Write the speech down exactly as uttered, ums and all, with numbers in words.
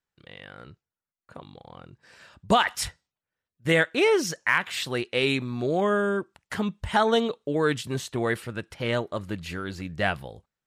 man. Come on. But there is actually a more compelling origin story for the tale of the Jersey Devil.